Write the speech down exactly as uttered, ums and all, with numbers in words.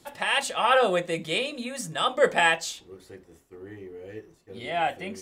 Patch auto with the game used number patch. Looks like the three, right? Yeah, I think so.